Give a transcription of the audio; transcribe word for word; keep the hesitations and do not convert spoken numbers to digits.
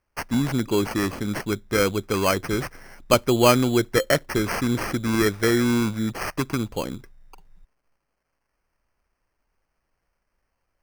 these negotiations with the, with the writers, but the one with the actors seems to be a very huge sticking point.